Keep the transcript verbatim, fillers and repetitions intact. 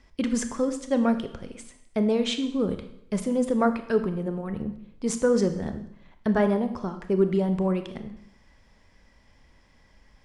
It was close to the marketplace, and there she would, as soon as the market opened in the morning, dispose of them, and by nine o'clock they would be on board again.